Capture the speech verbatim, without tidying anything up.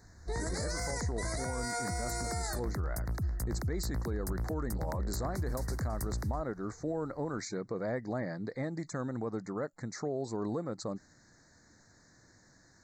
The Agricultural Foreign Investment Disclosure Act. It's basically a reporting law designed to help the Congress monitor foreign ownership of ag land and determine whether direct controls or limits on